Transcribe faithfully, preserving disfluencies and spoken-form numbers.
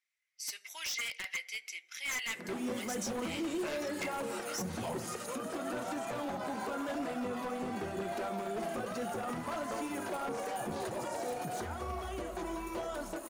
Ce projet avait été préalablement estimé